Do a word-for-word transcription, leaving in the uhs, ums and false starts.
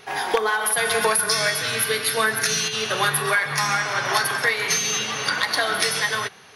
Well, I was searching for sororities, which ones be the ones who work hard or the ones who pretty. I chose this, I know it.